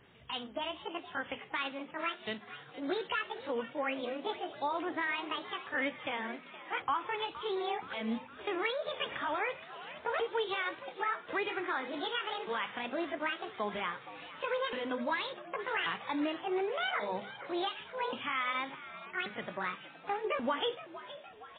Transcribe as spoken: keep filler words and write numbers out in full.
and get it to the perfect size and selection, we've got the tool for you. This is all designed by Chef Curtis Jones. We're offering it to you in three different colors. I believe we have, well, three different colors. We did have it in black, but I believe the black is sold out. So we have it in the white, the black, and then in the middle, we actually have, I said the black, the white,